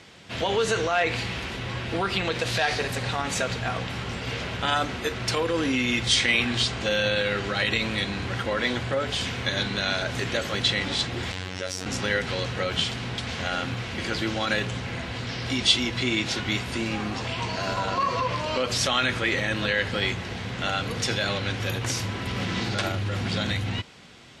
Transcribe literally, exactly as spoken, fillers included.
What was it like working with the fact that it's a concept album? Um, it totally changed the writing and recording approach, and uh, it definitely changed Dustin's lyrical approach, um, because we wanted each E P to be themed um, both sonically and lyrically um, to the element that it's uh, representing.